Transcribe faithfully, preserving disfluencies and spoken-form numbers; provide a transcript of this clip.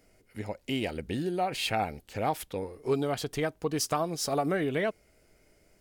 Vi har elbilar, kärnkraft och universitet på distans, alla möjligheter.